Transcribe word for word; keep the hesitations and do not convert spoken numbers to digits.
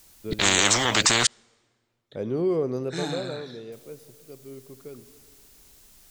Vous allez. Et vous en B T S? Ah, nous, on en a pas mal, hein, mais après, c'est tout un peu coconne.